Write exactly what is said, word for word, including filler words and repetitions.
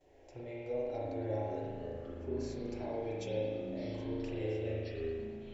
Temenggong Abdul Rahman Hu Tsu Tau Richard and Khoo Kay Hian